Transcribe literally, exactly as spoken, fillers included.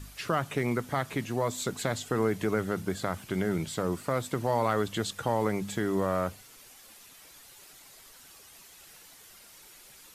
tracking, the package was successfully delivered this afternoon. So first of all, I was just calling to uh,